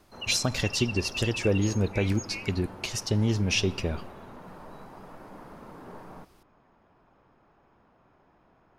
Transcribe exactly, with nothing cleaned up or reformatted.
Syncrétique de spiritualisme Paiute et de christianisme Shaker.